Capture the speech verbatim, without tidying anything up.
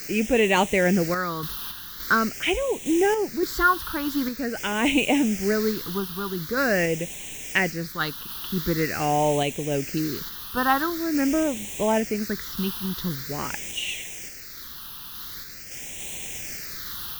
you put it out there in the world. Um, I don't know, which sounds crazy because I am really, was really good at just like keeping it all like low key. But I don't remember a lot of things like sneaking to watch.